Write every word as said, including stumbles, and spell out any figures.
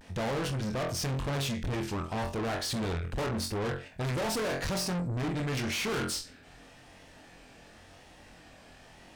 dollars, which is about the same price you pay for an off-the-rack suit at a department store. And they've also got custom made-to-measure shirts